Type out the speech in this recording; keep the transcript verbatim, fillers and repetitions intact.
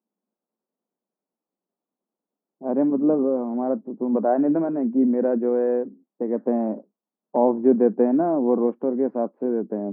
अरे मतलब हमारा तो तुम्हें बताया नहीं था मैंने कि मेरा जो है क्या कहते हैं ऑफ जो देते हैं ना वो रोस्टर के हिसाब से देते हैं।